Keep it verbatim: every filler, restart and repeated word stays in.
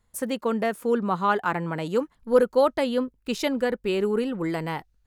வசதி கொண்ட ஃபூல் மஹால் அரண்மனையும் ஒரு கோட்டையும் கிஷன்கர் பேரூரில் உள்ளன.